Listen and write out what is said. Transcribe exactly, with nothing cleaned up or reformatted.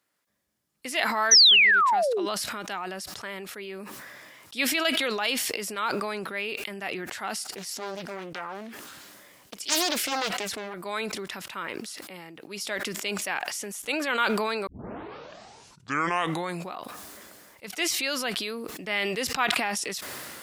Is it hard for you to trust Allah subhanahu wa ta'ala's plan for you? Do you feel like your life is not going great and that your trust is slowly going down? It's easy to feel like this when we're going through tough times, and we start to think that since things are not going, they're not going well. If this feels like you, then this podcast is